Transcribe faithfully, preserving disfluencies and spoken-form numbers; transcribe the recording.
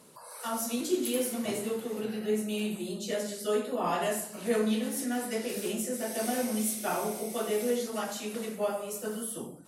Aos vinte dias do mês de outubro de dois mil e vinte, às dezoito horas, reuniram-se nas dependências da Câmara Municipal o Poder Legislativo de Boa Vista do Sul.